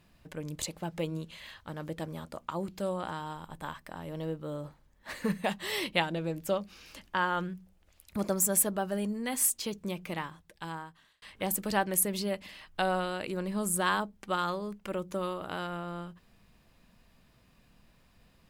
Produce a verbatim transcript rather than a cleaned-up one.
pro ní překvapení. Ona by tam měla to auto a, a tak. A Jony by byl, já nevím co. A o tom jsme se bavili nesčetněkrát. A já si pořád myslím, že uh, Jonyho zápal pro to... Uh,